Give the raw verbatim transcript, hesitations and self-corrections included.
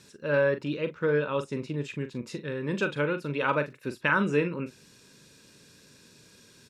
äh, die April aus den Teenage Mutant Ninja Turtles und die arbeitet fürs Fernsehen und